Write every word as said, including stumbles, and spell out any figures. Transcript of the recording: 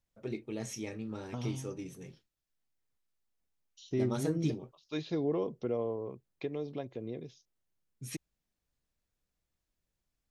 película así animada que hizo Ah, Disney. La más según yo, antigua. no estoy seguro, pero ¿qué no es Blancanieves? Sí,